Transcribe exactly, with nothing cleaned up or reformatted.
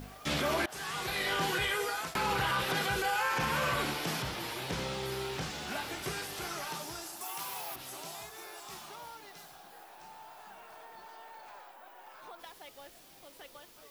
最高です。本当最高です。